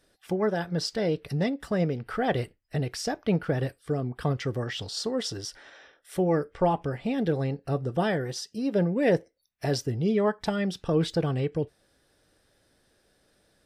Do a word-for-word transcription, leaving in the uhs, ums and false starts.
for that mistake and then claiming credit and accepting credit from controversial sources for proper handling of the virus, even with, as the New York Times posted on April